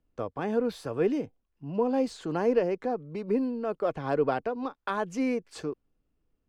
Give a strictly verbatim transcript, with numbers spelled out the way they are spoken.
तपाईँहरू सबैले मलाई सुनाइरहेका विभिन्न कथाहरूबाट म आजित छु।